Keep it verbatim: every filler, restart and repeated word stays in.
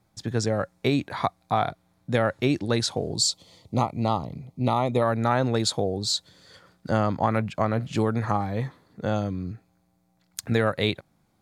It's because there are eight uh, there are eight lace holes, not nine. Nine there are nine lace holes um, on a on a Jordan high. Um, there are eight